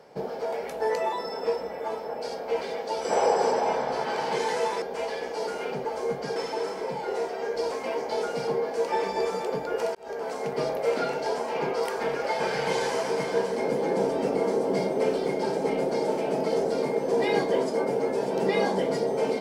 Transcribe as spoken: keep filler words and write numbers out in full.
Nailed it! Nailed it!